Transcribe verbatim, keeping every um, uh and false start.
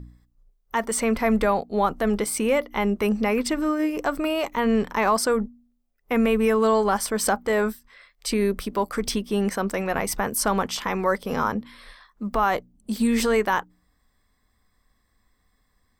at the same time don't want them to see it and think negatively of me. And I also am maybe a little less receptive to people critiquing something that I spent so much time working on. But usually that